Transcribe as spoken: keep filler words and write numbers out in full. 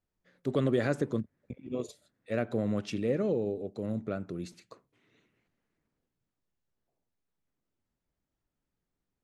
¿Tú cuando viajaste con tus amigos, era como mochilero o, o con un plan turístico?